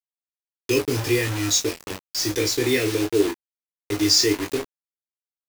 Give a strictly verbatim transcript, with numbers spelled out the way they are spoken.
Dopo un triennio in Svezia si trasferì all'O H L ed in seguito